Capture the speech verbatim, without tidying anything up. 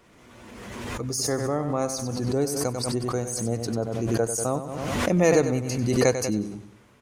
Observar o máximo de dois campos de conhecimento na aplicação é meramente indicativo.